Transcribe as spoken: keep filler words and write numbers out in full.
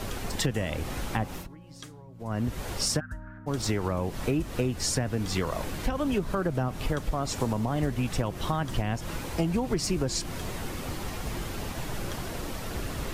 today at three oh one, seven four zero, eight eight seven zero. Tell them you heard about Care Plus from a Minor Detail podcast, and you'll receive a